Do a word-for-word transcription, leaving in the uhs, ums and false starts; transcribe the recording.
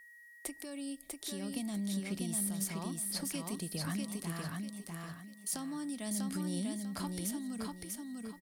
특별히, 특별히 기억에 남는 기억에 글이, 있어서 글이 있어서 소개드리려 합니다. 합니다. 서먼이라는 분이 커피 선물을, 커피 선물을